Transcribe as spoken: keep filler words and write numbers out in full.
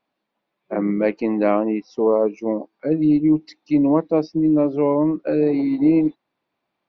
Am wakken daɣen i yetturaǧu ad yili uttekki n waṭas n yinaẓuren ara yilin.